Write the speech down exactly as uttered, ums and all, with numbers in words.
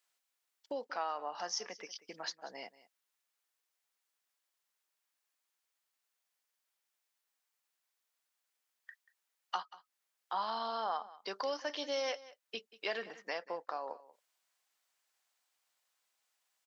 ポーカーは初めて聞きましたね。あ、ああ、旅行先でいやるんですね、ポーカーを。